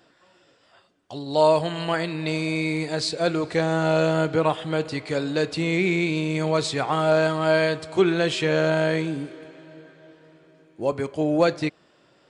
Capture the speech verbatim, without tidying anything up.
اللهم إني أسألك برحمتك التي وسعت كل شيء وبقوتك